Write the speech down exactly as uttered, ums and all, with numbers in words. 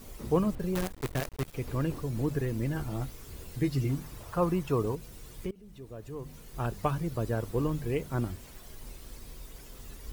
ᱯᱚᱱᱚᱛ ᱨᱮᱭᱟᱜ ᱮᱴᱟᱜ ᱮᱴᱠᱮᱴᱚᱬᱮ ᱠᱚ ᱢᱩᱫᱽᱨᱮ ᱢᱮᱱᱟᱜᱼᱟ ᱵᱤᱡᱽᱞᱤ, ᱠᱟᱹᱣᱰᱤ ᱡᱳᱲᱳ, ᱴᱮᱞᱤ ᱡᱳᱜᱟᱡᱳᱜᱽ ᱟᱨ ᱵᱟᱦᱨᱮ ᱵᱟᱡᱟᱨ ᱵᱚᱞᱚᱱ ᱨᱮ ᱟᱱᱟᱴ ᱾